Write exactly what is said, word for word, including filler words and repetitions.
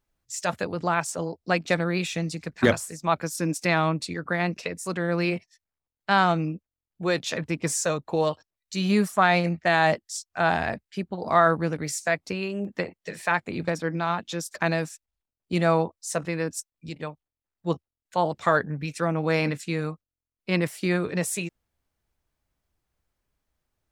stuff that would last uh, like generations. You could pass yep. these moccasins down to your grandkids, literally, um, which I think is so cool. Do you find that uh, people are really respecting the, the fact that you guys are not just kind of, you know, something that's, you know, will fall apart and be thrown away in a few, in a few, in a season?